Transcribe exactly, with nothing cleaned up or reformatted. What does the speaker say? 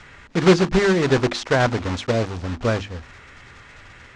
It was a period of extravagance rather than pleasure.